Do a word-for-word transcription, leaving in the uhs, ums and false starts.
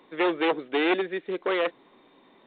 vê os erros deles e se reconhece